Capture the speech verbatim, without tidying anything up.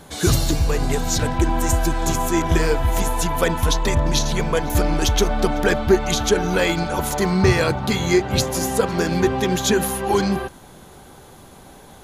Hörst du mein Herz schlagen, siehst du die Seele, wie sie weint, versteht mich jemand von der Stadt, da bleibe ich allein auf dem Meer, gehe ich zusammen mit dem Schiff und